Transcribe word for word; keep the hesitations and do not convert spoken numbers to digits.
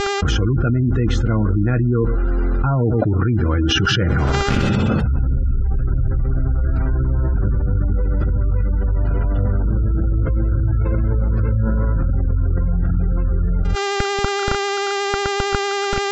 absolutamente extraordinario ha ocurrido en su seno.